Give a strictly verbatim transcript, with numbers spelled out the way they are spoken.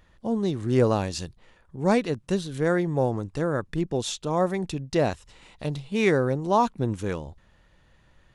Only realize it. Right at this very moment, there are people starving to death, and here in Lockmanville.